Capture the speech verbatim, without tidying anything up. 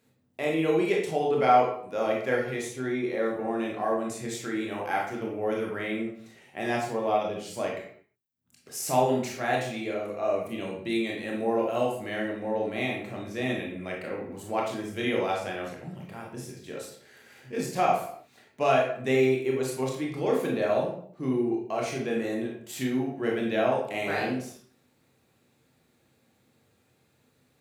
And, you know, we get told about, the like, their history, Aragorn and Arwen's history, you know, after the War of the Ring, and that's where a lot of the just, like, solemn tragedy of, of you know being an immortal elf marrying a mortal man comes in. And like I was watching this video last night and I was like, oh my god, this is just this is tough. But they it was supposed to be Glorfindel who ushered them in to Rivendell, and right.